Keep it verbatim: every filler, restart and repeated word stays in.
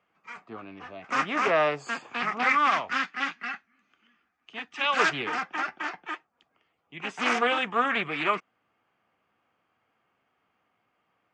doing anything. And you guys, I don't know. Can't tell with you. You just seem really broody, but you don't